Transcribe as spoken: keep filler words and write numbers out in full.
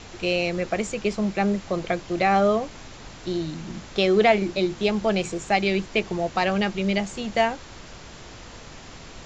que me parece que es un plan descontracturado y que dura el, el tiempo necesario, viste, como para una primera cita.